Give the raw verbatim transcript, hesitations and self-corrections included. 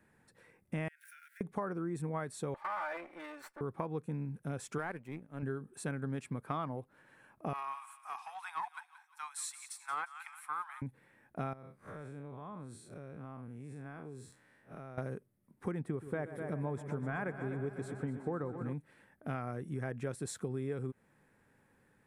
And a big part of the reason why it's so high is the Republican uh, strategy under Senator Mitch McConnell of uh, holding open those seats, not confirming uh, President Obama's uh, nominees, and that was uh, put into effect uh, most dramatically with the Supreme Court opening. Uh, you had Justice Scalia, who